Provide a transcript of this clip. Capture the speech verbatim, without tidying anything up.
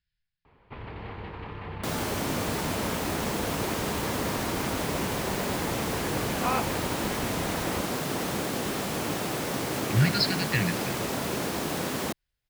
毎年かかってるんですか？